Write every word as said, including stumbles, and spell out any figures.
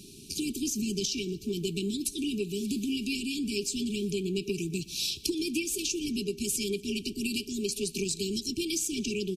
დღის ვადაში ამოქმედებენ მომწყრლები ველდებულები არიან დაიცვან რამდენიმე პირობა. თუ მედია საშუალებები ფასიანი პოლიტიკური რეკლამისთვის დროს გამოყოფენ, ეს საჯაროდ